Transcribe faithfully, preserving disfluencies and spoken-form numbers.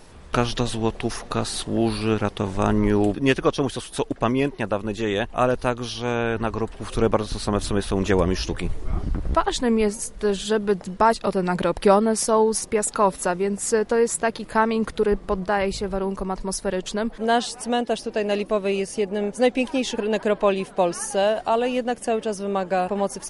Każda złotówka służy ratowaniu nie tylko czemuś, co, co upamiętnia dawne dzieje, ale także nagrobków, które bardzo same w sobie są dziełami sztuki. Ważnym jest, żeby dbać o te nagrobki. One są z piaskowca, więc to jest taki kamień, który poddaje się warunkom atmosferycznym. Nasz cmentarz tutaj na Lipowej jest jednym z najpiękniejszych nekropolii w Polsce, ale jednak cały czas wymaga pomocy